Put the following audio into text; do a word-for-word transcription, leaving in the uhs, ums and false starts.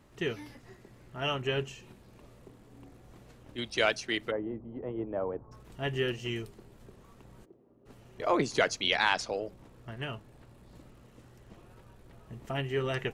Too. I don't judge. You judge Reaper, you, you, and you know it. I judge you. You always judge me, you asshole. I know. And find your lack of